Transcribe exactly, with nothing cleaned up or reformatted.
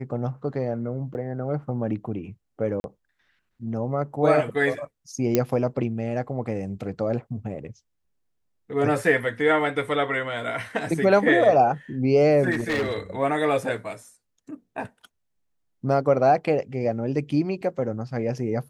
que conozco que ganó un premio Nobel fue Marie Curie, pero no me acuerdo Bueno, coinc- si ella fue la primera como que de entre todas las mujeres. bueno, sí, efectivamente fue la primera. ¿Sí fue Así la que, primera? Bien, sí, sí, bien. bueno que lo sepas. Me acordaba que, que ganó el de química, pero no sabía si ella fue